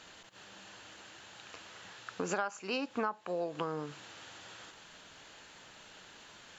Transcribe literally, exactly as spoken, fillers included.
взрослеть на полную